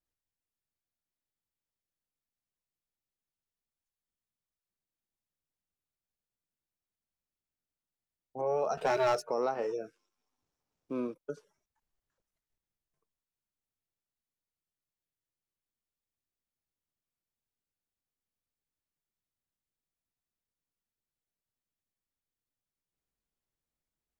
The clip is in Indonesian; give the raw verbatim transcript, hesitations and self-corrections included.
Oh, acara sekolah ya. Ya. Hmm. Terus,